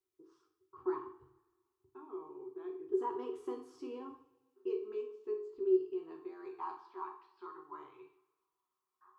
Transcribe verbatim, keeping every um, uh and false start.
crap. Oh, that is... Does that make sense to you? It makes sense to me in a very abstract sort of way.